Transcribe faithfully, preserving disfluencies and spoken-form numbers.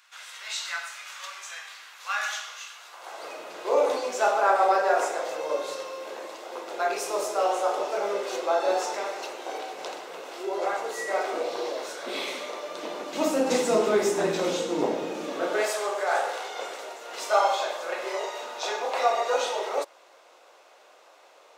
Mešťanské dvojice, Lajoškoš. Dôvnik za práva Maďarska v Polsku. Takisto stal za potrhnutím Maďarska, Rakúska a Polska. V podstate chcel to isté, čo Štúr. Len pre svoj kraj. Stále však tvrdil, že pokiaľ by došlo k